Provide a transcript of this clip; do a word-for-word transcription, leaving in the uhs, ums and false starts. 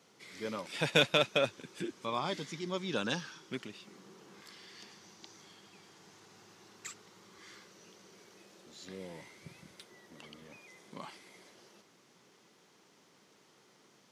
Genau. Bewahrheitet sich immer wieder, ne? Wirklich. So. Boah.